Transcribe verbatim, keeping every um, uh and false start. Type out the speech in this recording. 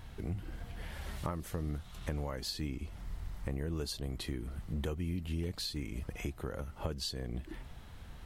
I'm from N Y C, and you're listening to W G X C, Acra, Hudson,